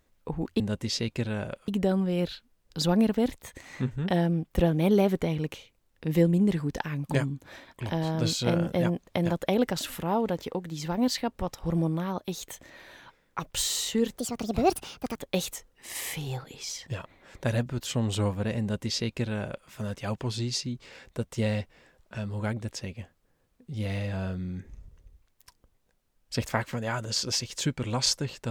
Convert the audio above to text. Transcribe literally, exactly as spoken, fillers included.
hoe ik... Dat is zeker... Uh... Ik dan weer zwanger werd, mm-hmm. um, terwijl mijn lijf het eigenlijk veel minder goed aankon. Ja, um, dus, uh, en en, ja, en ja. dat eigenlijk als vrouw, dat je ook die zwangerschap, wat hormonaal echt absurd is wat er gebeurt, dat dat echt veel is. Ja, daar hebben we het soms over. Hè. En dat is zeker uh, vanuit jouw positie, dat jij... Um, hoe ga ik dat zeggen? Jij um, zegt vaak van, ja, dat is, dat is echt super lastig.